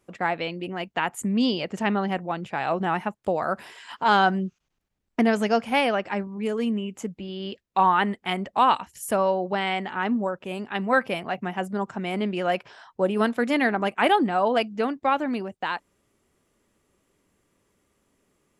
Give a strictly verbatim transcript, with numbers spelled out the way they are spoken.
driving, being like, that's me. At the time I only had one child. Now I have four. Um, and I was like, okay, like I really need to be on and off. So when I'm working, I'm working. Like my husband will come in and be like, what do you want for dinner? And I'm like, I don't know. Like, don't bother me with that.